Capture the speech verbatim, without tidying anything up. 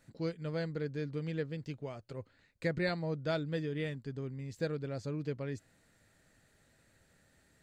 novembre del duemilaventiquattro, che apriamo dal Medio Oriente, dove il Ministero della Salute palestinese